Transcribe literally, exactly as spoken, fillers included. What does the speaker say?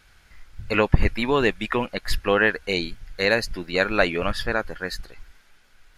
El objetivo de Beacon Explorer A era estudiar la ionosfera terrestre.